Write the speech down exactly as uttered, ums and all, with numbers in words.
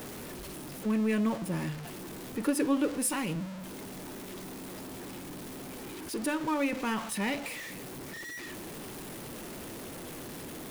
when we are not there, because it will look the same. So don't worry about tech.